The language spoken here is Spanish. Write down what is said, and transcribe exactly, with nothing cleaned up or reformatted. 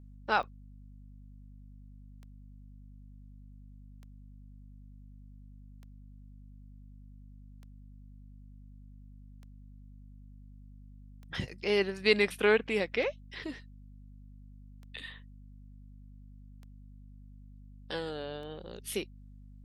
Ja. ¿Eres bien extrovertida, qué? Ah, sí.